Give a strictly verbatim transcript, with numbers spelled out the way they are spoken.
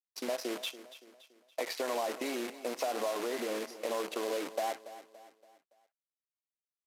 message, external I D inside of our radios in order to relate back